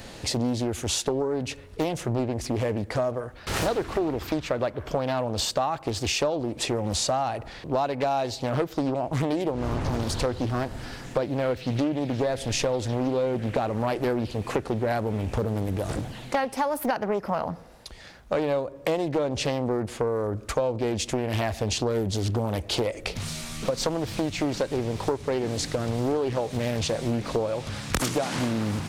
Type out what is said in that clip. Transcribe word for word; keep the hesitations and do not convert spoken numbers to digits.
Makes it easier for storage and for moving through heavy cover. Another cool little feature I'd like to point out on the stock is the shell loops here on the side. A lot of guys, you know, hopefully you won't need them on, on this turkey hunt, but you know, if you do need to grab some shells and reload, you've got them right there where you can quickly grab them and put them in the gun. Doug, tell us about the recoil. Well, you know, any gun chambered for twelve gauge, three and a half inch loads is going to kick. But some of the features that they've incorporated in this gun really help manage that recoil. You've got the